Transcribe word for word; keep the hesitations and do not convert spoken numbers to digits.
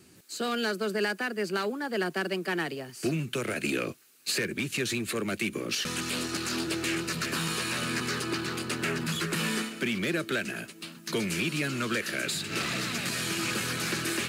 Son las dos de la tarde, es la una de la tarde en Canarias. Punto Radio. Servicios informativos. Primera plana, con Miriam Noblejas.